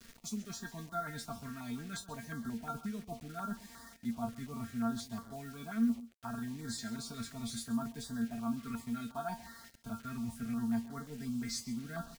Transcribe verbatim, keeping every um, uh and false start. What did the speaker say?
Asuntos que contar en esta jornada de lunes, por ejemplo, Partido Popular y Partido Regionalista volverán a reunirse, a verse las caras este martes en el Parlamento Regional para tratar de cerrar un acuerdo de investidura